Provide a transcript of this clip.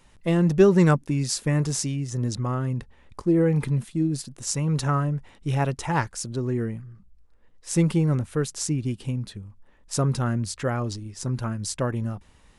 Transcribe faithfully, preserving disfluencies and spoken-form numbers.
And building up these fantasies in his mind, clear and confused at the same time, he had attacks of delirium, sinking on the first seat he came to, sometimes drowsy, sometimes starting up,